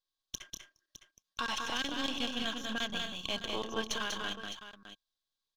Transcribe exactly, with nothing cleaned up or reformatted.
I finally have enough money and overtime.